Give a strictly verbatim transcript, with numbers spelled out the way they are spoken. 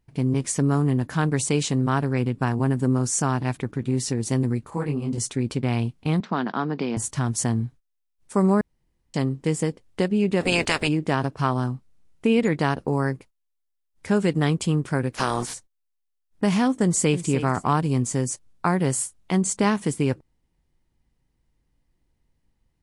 and Nick Simone in a conversation moderated by one of the most sought-after producers in the recording industry today, Antoine Amadeus Thompson. For more information, visit w w w dot apollo theater dot org. COVID nineteen protocols. The health and safety of our audiences, artists, and staff is the